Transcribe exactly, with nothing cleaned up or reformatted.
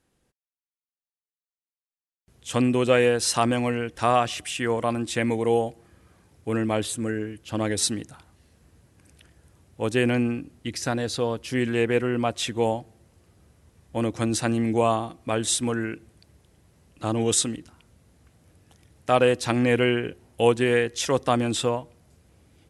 전도자의 사명을 다하십시오라는 제목으로 오늘 말씀을 전하겠습니다. 어제는 익산에서 주일 예배를 마치고 어느 권사님과 말씀을 나누었습니다. 딸의 장례를 어제 치렀다면서